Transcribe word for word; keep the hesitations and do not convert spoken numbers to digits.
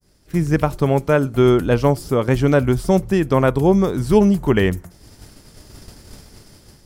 Directrice départementale de l'Agence régionale de santé dans la Drôme, Zour Nicolet.